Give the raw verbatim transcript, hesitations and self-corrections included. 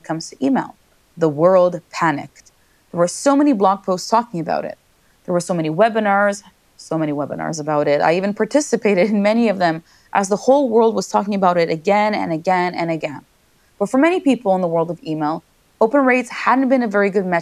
comes to email. The world panicked. There were so many blog posts talking about it. There were so many webinars, so many webinars about it. I even participated in many of them as the whole world was talking about it again and again and again. But for many people in the world of email, open rates hadn't been a very good metric